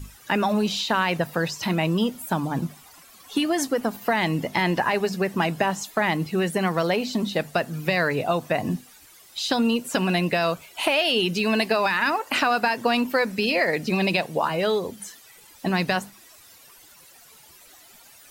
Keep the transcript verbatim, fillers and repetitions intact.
I'm always shy the first time I meet someone. He was with a friend, and I was with my best friend who is in a relationship but very open. She'll meet someone and go, hey, do you want to go out? How about going for a beer? Do you want to get wild? And my best